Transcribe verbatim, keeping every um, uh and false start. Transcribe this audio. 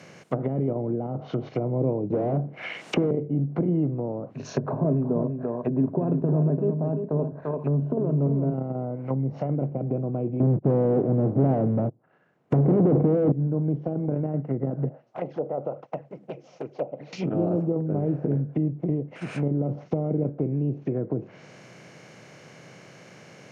magari ho un lapsus clamoroso, eh, che il primo, il secondo ed il quarto nome che hai fatto non solo non, non mi sembra che abbiano mai vinto uno slam, ma credo che non mi sembra neanche che abbia mai giocato a tennis, cioè no, io non li ho mai sentiti nella storia tennistica questi